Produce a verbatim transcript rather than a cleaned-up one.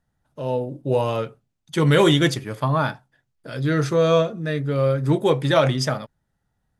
呃，我就没有一个解决方案。呃，就是说那个如果比较理想的。